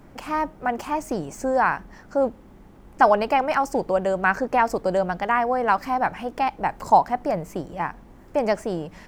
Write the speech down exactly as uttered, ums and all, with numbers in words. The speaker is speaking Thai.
แค่มันแค่สีเสื้อคือแต่วันนี้แกไม่เอาสูตรตัวเดิมมาคือแกเอาสูตรตัวเดิมมันก็ได้เว้ยแล้วแค่แบบให้แกแบบขอแค่เปลี่ยนสีอะเปลี่ยนจากสี